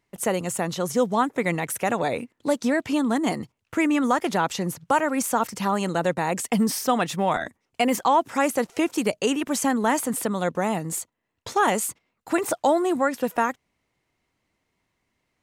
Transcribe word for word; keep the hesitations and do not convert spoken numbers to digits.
Setting essentials you'll want for your next getaway, like European linen, premium luggage options, buttery soft Italian leather bags, and so much more. And is all priced at fifty to eighty percent less than similar brands. Plus, Quince only works with factories.